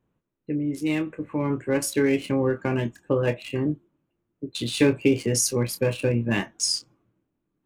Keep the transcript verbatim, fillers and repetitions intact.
The museum performed restoration work on its collection, which it showcases for special events.